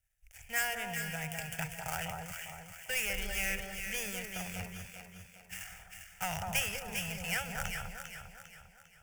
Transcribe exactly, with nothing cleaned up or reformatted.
när du nu verkligen klappar så är det ju vi som, ja, det är ju ingenting annat.